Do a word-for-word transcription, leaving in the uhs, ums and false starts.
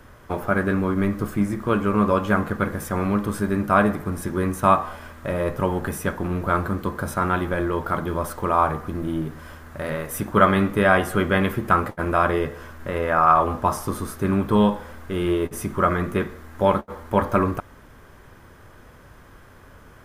fare del movimento fisico al giorno d'oggi, anche perché siamo molto sedentari, di conseguenza eh, trovo che sia comunque anche un toccasana a livello cardiovascolare, quindi eh, sicuramente ha i suoi benefit anche andare eh, a un pasto sostenuto, e sicuramente por- porta lontano